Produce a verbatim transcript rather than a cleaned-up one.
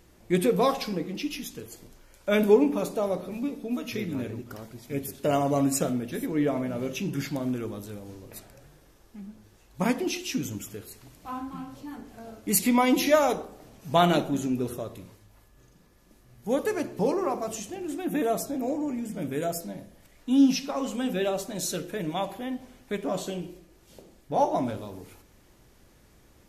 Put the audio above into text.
Եթե վաղ չունեք, ինչի՞ չի ստեղծվում։ Ընդ որում փաստավակ խումբը չի լինելու այդ տրամաբանության մեջ, էլի, որ իր ամենավերջին դժմաններով է ձևավորված։ Բայց ինչի՞ չի ուզում ստեղծել։ Իսկ հիմա ինչի՞ է բանակ ուզում գլխատի։ Որտեւ այդ բոլոր ապացույցներն ուզում են վերացնեն, օր-օր ուզում են վերացնեն։ Ինչ կա ուզում են վերացնեն, սրբեն, մաքրեն, հետո ասեն՝ «Վաղ է մեղավոր»։